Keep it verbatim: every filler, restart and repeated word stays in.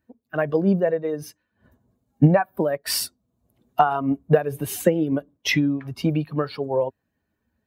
And I believe that it is Netflix um, that is the same to the T V commercial world.